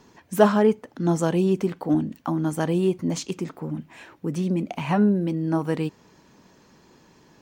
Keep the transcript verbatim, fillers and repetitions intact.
ظهرت نظرية الكون أو نظرية نشأة الكون، ودي من أهم النظريات